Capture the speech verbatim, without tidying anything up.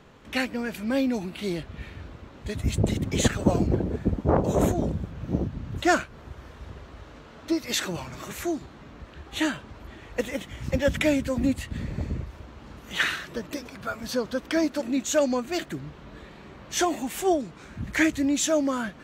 Kijk nou even mee nog een keer. Dit is, dit is gewoon een gevoel. Ja. Dit is gewoon een gevoel. Ja. Het, het, en dat kan je toch niet... Ja, dat denk ik bij mezelf. Dat kan je toch niet zomaar wegdoen. Zo'n gevoel kan je toch niet zomaar...